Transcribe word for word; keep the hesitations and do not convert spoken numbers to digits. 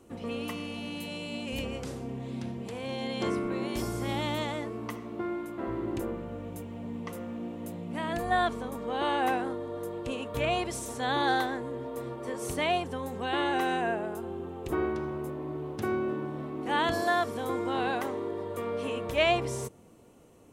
The world, he gave his son to save the world. God loved the world, he gave his